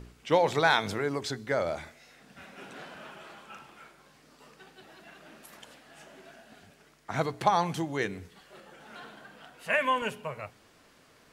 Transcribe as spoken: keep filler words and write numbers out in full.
George Lansbury looks a goer. I have a pound to win. Shame on this bugger.